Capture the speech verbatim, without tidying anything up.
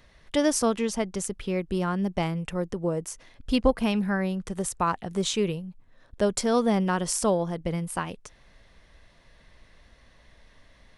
After the soldiers had disappeared beyond the bend toward the woods, people came hurrying to the spot of the shooting, though till then not a soul had been in sight.